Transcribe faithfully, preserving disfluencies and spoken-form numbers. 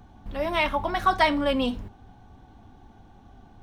แล้วยังไงเขาก็ไม่เข้าใจมึงเลยนี่